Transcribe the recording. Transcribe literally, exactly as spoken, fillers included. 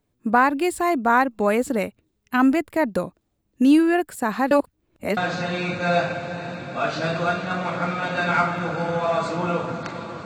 ᱵᱟᱨᱜᱮᱥᱟᱭ ᱵᱟᱨ ᱵᱚᱭᱮᱥ ᱨᱮ ᱟᱢᱵᱮᱫᱽᱠᱚᱨ ᱫᱚ ᱱᱤᱭᱩᱤᱭᱚᱨᱠ ᱥᱟᱦᱟᱨ ᱨᱮ